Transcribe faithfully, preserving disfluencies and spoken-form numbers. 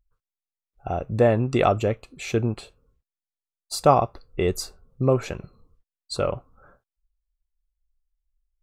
uh, then the object shouldn't stop its motion. So